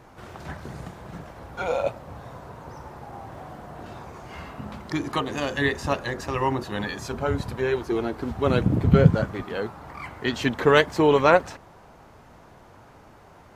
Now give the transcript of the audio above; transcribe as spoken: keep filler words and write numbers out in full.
It's got an accelerometer in it. It's supposed to be able to, when I when I convert that video, it should correct all of that.